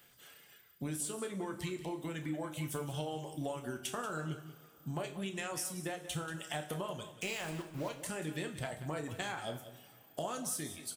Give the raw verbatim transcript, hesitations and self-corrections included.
With so many more people going to be working from home longer term, might we now see that turn at the moment? And what kind of impact might it have on cities